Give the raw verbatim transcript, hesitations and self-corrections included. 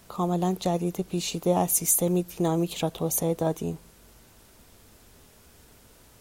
کاملا جدید پیچیده از سیستمی دینامیک را توسعه دادیم.